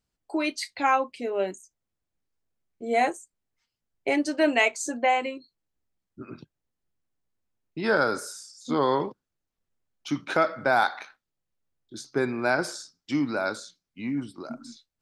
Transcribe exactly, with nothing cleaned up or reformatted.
Which calculus? Yes. And the next, Daddy? Yes. So to cut back, to spend less, do less, use less.